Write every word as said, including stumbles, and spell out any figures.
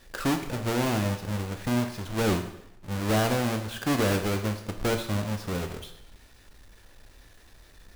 creak of the lines under the Phoenix's weight, and the rattling of the screwdriver against the porcelain insulators.